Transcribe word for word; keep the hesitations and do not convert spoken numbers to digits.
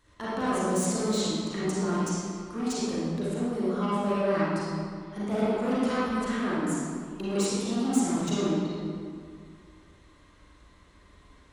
A buzz of astonishment and delight greeted them before they were halfway around, and then a great clapping of hands, in which the king himself joined.